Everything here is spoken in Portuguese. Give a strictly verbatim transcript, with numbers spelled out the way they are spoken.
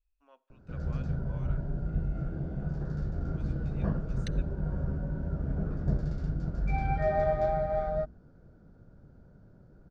uma pro trabalho agora, mas eu queria conversar.